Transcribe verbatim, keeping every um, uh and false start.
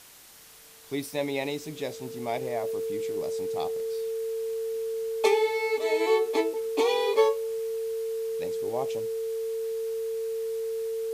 Please send me any suggestions you might have for future lesson topics. Thanks for watching.